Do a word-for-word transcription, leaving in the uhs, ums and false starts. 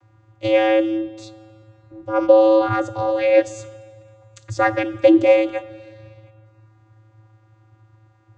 And Bumble, as always. So I've been thinking,